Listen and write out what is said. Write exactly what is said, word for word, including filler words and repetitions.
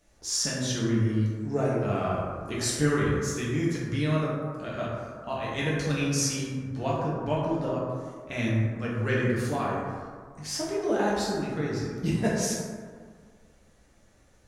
sensory Right. uh, experience. They need to be on a a a a in a plane seat, buckled buckled up, and, like, ready to fly. Some people are absolutely crazy. Yes.